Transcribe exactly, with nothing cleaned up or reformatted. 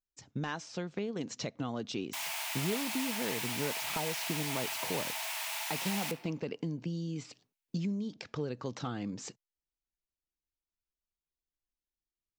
mass surveillance technologies will be heard in Europe's highest human rights court. I can't help but think that in these unique political times,